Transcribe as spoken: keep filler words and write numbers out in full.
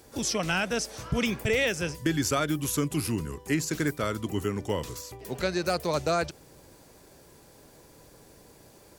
impulsionadas por empresas. Belisário dos Santos Júnior, ex-secretário do governo Covas. O candidato Haddad